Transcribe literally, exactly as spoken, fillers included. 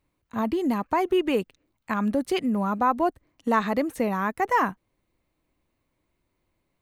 ᱟᱹᱰᱤ ᱱᱟᱯᱟᱭ ᱵᱤᱵᱮᱠ ! ᱟᱢ ᱫᱚ ᱪᱮᱫ ᱱᱚᱶᱟ ᱵᱟᱵᱚᱫ ᱞᱟᱦᱟᱨᱮᱢ ᱥᱮᱸᱲᱟ ᱟᱠᱟᱫᱟ ?